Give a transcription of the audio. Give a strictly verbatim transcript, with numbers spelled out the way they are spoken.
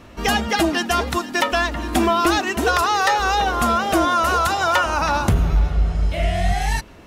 क्या जट दा पुत ते मारदा